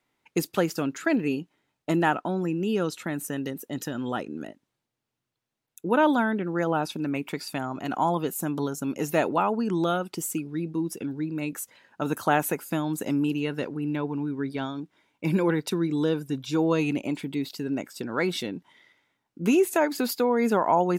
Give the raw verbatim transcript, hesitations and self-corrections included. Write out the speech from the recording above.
is placed on Trinity and not only Neo's transcendence into enlightenment. What I learned and realized from the Matrix film and all of its symbolism is that while we love to see reboots and remakes of the classic films and media that we know when we were young in order to relive the joy and introduce to the next generation, these types of stories are always